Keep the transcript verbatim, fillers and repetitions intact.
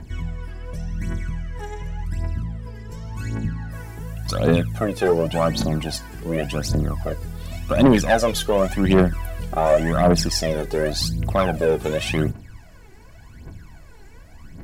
So I did a pretty terrible job, so I'm just readjusting real quick. But anyways, as I'm scrolling through here, uh, you're obviously seeing that there's quite a bit of an issue